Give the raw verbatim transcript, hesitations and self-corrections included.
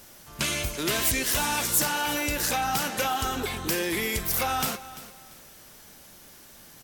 לפיכך צריך האדם להתחבר